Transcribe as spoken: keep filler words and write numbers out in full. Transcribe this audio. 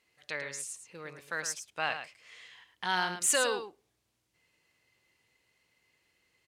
characters who were in the first book. Um, so